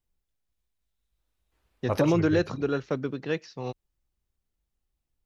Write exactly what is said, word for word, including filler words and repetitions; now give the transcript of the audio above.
Il y a Attends, tellement je de vais. lettres de l'alphabet grec sans.